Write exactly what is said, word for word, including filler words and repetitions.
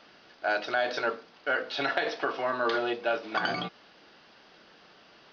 Uh, tonight's, inter er, tonight's performer really does not